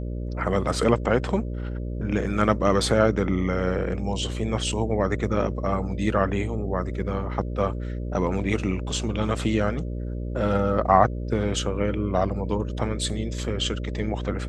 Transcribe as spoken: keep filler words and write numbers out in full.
على الأسئلة بتاعتهم، لأن أنا أبقى بساعد ال- الموظفين نفسهم، وبعد كده أبقى مدير عليهم، وبعد كده حتى أبقى مدير للقسم اللي أنا فيه يعني. آه، قعدت شغال على مدار ثمان سنين في شركتين مختلفة.